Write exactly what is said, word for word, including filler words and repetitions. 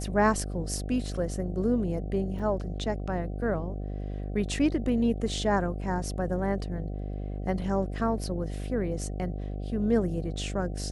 rascal, speechless and gloomy at being held in check by a girl, retreated beneath the shadow cast by the lantern, and held counsel with furious and humiliated shrugs.